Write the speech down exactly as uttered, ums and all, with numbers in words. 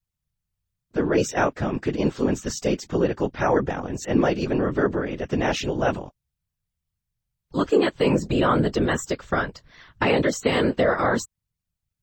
The race outcome could influence the state's political power balance and might even reverberate at the national level. Looking at things beyond the domestic front, I understand there are